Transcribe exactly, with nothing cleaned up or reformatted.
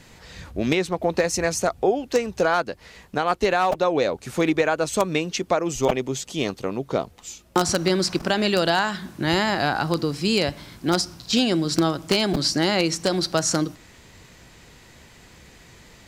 O mesmo acontece nesta outra entrada, na lateral da U E L, que foi liberada somente para os ônibus que entram no campus. Nós sabemos que para melhorar, né, a, a rodovia, nós tínhamos, nós temos, né, estamos passando